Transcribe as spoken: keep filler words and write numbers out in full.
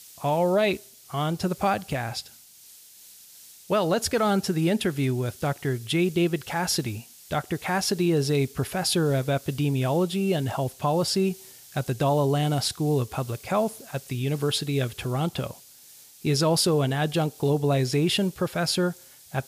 All right, on to the podcast. Well, let's get on to the interview with Doctor J. David Cassidy. Doctor Cassidy is a professor of epidemiology and health policy at the Dalla Lana School of Public Health at the University of Toronto. He is also an adjunct globalization professor at